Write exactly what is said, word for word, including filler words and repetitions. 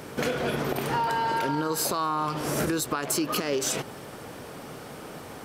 A new song produced by T K.